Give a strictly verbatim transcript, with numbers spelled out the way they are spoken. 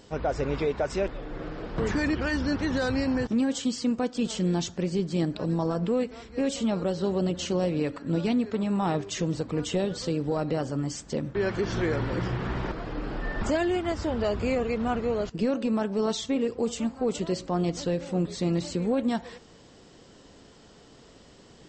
Мне очень симпатичен наш президент. Он молодой и очень образованный человек, но я не понимаю, в чем заключаются его обязанности. Георгий Маргвелашвили очень хочет исполнять свои функции, но сегодня